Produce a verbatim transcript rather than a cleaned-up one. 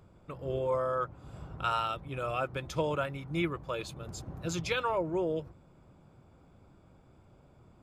or, uh, you know, I've been told I need knee replacements. As a general rule,